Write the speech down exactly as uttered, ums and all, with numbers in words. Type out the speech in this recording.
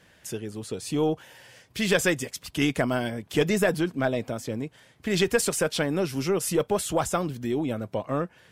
ces réseaux sociaux. Puis j'essaie d'y expliquer comment qu'il y a des adultes mal intentionnés. Puis j'étais sur cette chaîne-là, je vous jure, s'il y a pas soixante vidéos, il y en a pas un